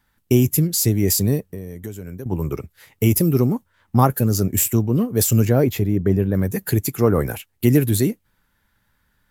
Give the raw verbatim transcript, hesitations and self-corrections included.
Eğitim seviyesini e, göz önünde bulundurun. Eğitim durumu markanızın üslubunu ve sunacağı içeriği belirlemede kritik rol oynar. Gelir düzeyi